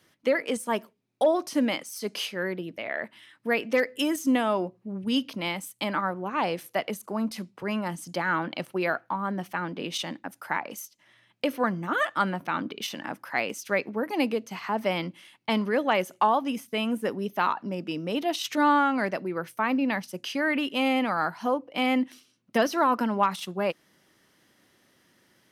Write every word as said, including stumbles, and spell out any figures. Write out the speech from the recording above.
there is like ultimate security there, right? There is no weakness in our life that is going to bring us down if we are on the foundation of Christ. If we're not on the foundation of Christ, right, we're going to get to heaven and realize all these things that we thought maybe made us strong or that we were finding our security in or our hope in, those are all going to wash away.